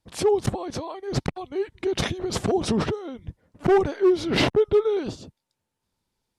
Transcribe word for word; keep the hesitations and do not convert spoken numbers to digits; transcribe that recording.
Funktionsweise eines Planetengetriebes vorzustellen, wurde Ilse schwindelig.